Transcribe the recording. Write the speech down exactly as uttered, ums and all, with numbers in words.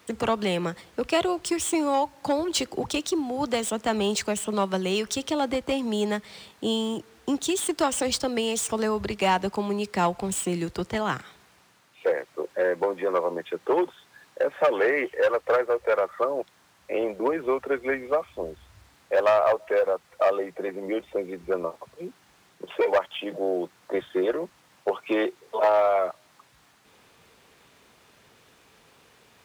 de problema. Eu quero que o senhor conte o que que muda exatamente com essa nova lei, o que que ela determina, em, em que situações também a escola é obrigada a comunicar ao Conselho Tutelar. Certo. É, bom dia novamente a todos. Essa lei, ela traz alteração em duas outras legislações. Ela altera a Lei treze mil oitocentos e dezenove, no seu artigo terceiro, porque ela